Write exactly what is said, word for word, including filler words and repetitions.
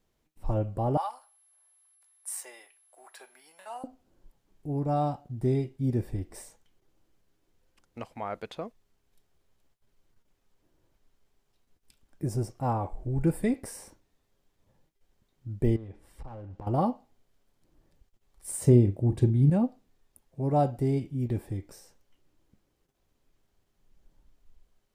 Falbala, C. Gute Miene oder D. Idefix? Nochmal bitte. Ist es A. Hudefix, B. Falbala, C. Gute Miene oder D. Idefix?